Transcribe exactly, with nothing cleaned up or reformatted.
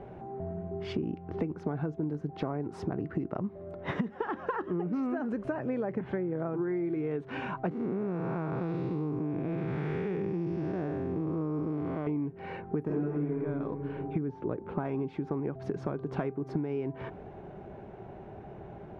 She thinks my husband is a giant smelly poo bum. Mm-hmm. Sounds exactly like a three-year-old. Really is. I with a girl who was like playing, and she was on the opposite side of the table to me, and